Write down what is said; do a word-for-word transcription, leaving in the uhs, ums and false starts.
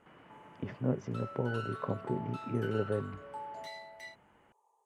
If not, Singapore will be completely irrelevant.